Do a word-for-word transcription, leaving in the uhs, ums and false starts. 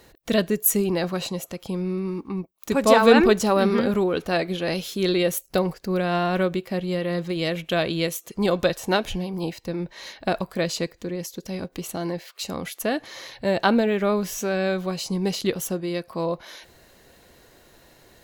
tradycyjne właśnie z takim typowym podziałem, podziałem mhm. ról, tak, że Hill jest tą, która robi karierę, wyjeżdża i jest nieobecna, przynajmniej w tym okresie, który jest tutaj opisany w książce, a Mary Rose właśnie myśli o sobie jako